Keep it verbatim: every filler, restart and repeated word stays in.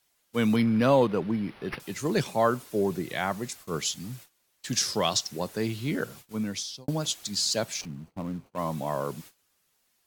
when we know that we, it, it's really hard for the average person to trust what they hear when there's so much deception coming from our